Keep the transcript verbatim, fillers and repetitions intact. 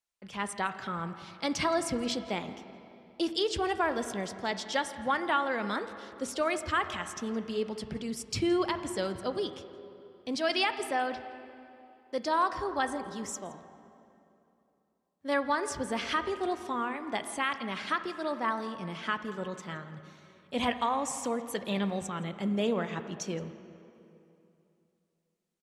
podcast dot com and tell us who we should thank. If each one of our listeners pledged just one dollar a month, the Stories podcast team would be able to produce two episodes a week. Enjoy the episode. The Dog Who Wasn't Useful. There once was a happy little farm that sat in a happy little valley in a happy little town. It had all sorts of animals on it, and they were happy too.